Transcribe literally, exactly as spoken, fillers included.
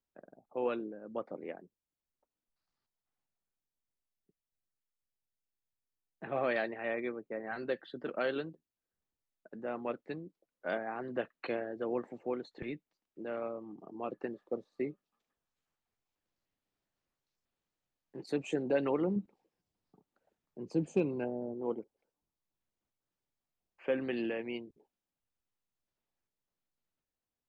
هو البطل يعني. اه يعني هيعجبك، يعني عندك شاتر ايلاند ده مارتن. آه، عندك ذا وولف اوف وول ستريت ده مارتن سكورسي. انسبشن ده نولان. انسبشن نولان. فيلم المين؟